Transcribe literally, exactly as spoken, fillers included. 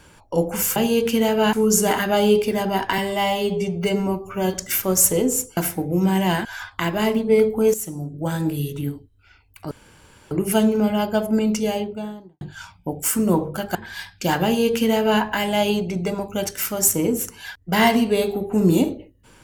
okufa abayeekera bafuuza abayeekera ba Allied Democratic Forces kafu bumala abaali beekwese mu ggwanga eryo oluvannyuma lwa gavumenti ya Uganda okufuna obukaka nti abayeekera ba Allied Democratic Forces baali beekukumye